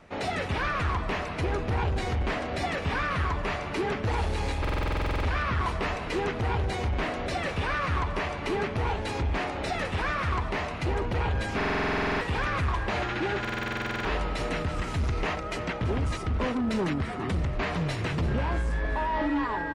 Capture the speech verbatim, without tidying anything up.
Yes or no?